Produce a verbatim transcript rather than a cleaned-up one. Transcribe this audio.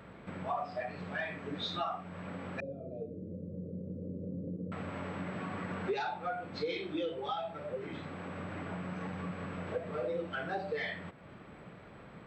was satisfied to Islam. We have got to change your work and position. But when you understand